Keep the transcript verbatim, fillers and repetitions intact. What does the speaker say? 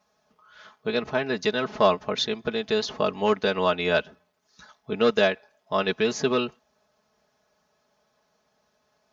We can find the general form for simple interest for more than one year. We know that on a principal